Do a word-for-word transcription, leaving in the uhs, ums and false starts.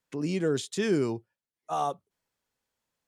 leaders too. Uh,